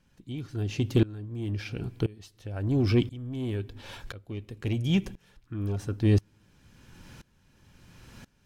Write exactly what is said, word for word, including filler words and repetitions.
их значительно меньше. То есть они уже имеют какой-то кредит, соответственно,